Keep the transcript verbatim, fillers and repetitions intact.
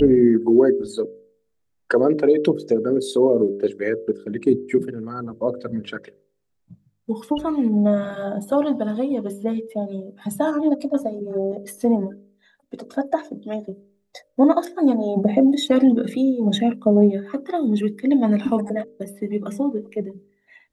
جواك بالظبط. كمان طريقته في استخدام الصور والتشبيهات بتخليكي تشوفي المعنى بأكتر من شكل. وخصوصا آه، الصور البلاغية بالذات، يعني بحسها عاملة كده زي السينما، بتتفتح في دماغي. وانا اصلا يعني بحب الشعر اللي بيبقى فيه مشاعر قوية، حتى لو مش بيتكلم عن الحب، لا بس بيبقى صادق كده.